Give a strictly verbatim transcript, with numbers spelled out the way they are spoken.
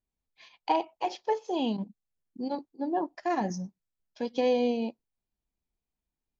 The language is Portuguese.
É, é tipo assim, no, no meu caso, porque